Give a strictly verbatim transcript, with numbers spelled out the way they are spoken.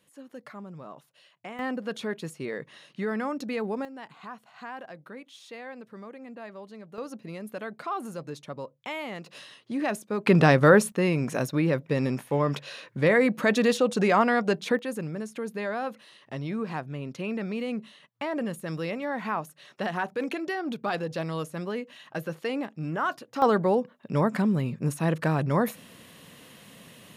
of the Commonwealth, and the Church is here. You are known to be a woman that hath had a great share in the promoting and divulging of those opinions that are causes of this trouble, and you have spoken diverse things, as we have been informed, very prejudicial to the honor of the churches and ministers thereof, and you have maintained a meeting and an assembly in your house that hath been condemned by the General Assembly as a thing not tolerable nor comely in the sight of God, nor